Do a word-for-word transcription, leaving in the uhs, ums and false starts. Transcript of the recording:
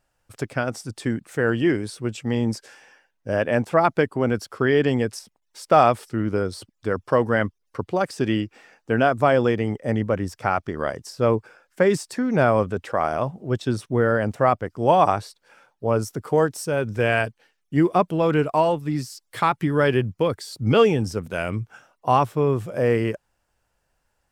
to constitute fair use, which means that Anthropic, when it's creating its stuff through this, their program Perplexity, they're not violating anybody's copyrights. So phase two now of the trial, which is where Anthropic lost, was the court said that you uploaded all of these copyrighted books, millions of them, off of a